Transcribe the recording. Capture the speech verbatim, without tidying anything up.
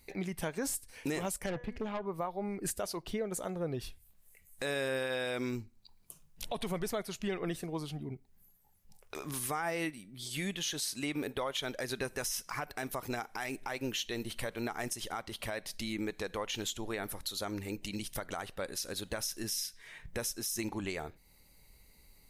Militarist, nee. Du hast keine Pickelhaube, warum ist das okay und das andere nicht? Ähm... Otto von Bismarck zu spielen und nicht den russischen Juden. Weil jüdisches Leben in Deutschland, also das, das hat einfach eine Eigenständigkeit und eine Einzigartigkeit, die mit der deutschen Historie einfach zusammenhängt, die nicht vergleichbar ist. Also das ist, das ist singulär.